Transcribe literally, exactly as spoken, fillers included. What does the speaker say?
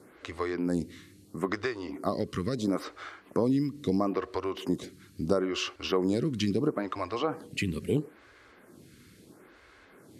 wojennej w Gdyni, a oprowadzi nas po nim komandor porucznik Dariusz Żołnieruk. Dzień dobry, panie komandorze. Dzień dobry.